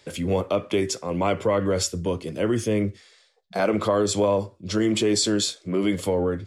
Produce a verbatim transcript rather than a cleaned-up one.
If you want updates on my progress, the book, and everything, Adam Carswell, Dream Chasers, Moving Forward.